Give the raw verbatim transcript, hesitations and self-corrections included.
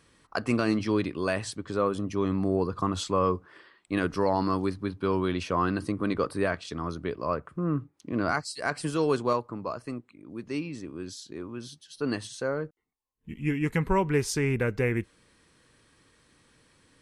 I think I enjoyed it less because I was enjoying more the kind of slow, you know, drama with, with Bill really shine. I think when it got to the action, I was a bit like, hmm, you know, action, action is always welcome, but I think with these, it was it was just unnecessary. You you can probably see that David